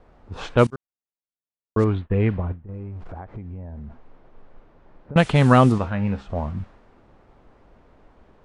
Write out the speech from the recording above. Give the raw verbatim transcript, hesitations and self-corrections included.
The stubborn rose day by day back again. Then I came round to the hyena swan.